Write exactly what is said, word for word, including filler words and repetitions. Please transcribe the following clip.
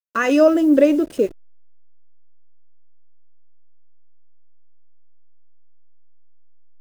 Aí eu lembrei do quê?